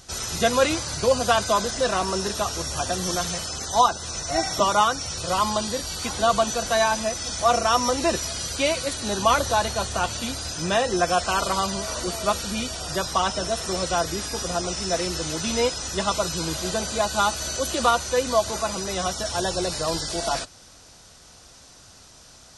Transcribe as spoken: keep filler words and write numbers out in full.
जनवरी दो हज़ार चौबीस में राम मंदिर का उद्घाटन होना है और इस दौरान राम मंदिर कितना बनकर तैयार है और राम मंदिर के इस निर्माण कार्य का साक्षी मैं लगातार रहा हूं। उस वक्त भी जब पाँच अगस्त दो हज़ार बीस को प्रधानमंत्री नरेंद्र मोदी ने यहां पर भूमि पूजन किया था, उसके बाद कई मौकों पर हमने यहां से अलग अलग ग्राउंड रिपोर्ट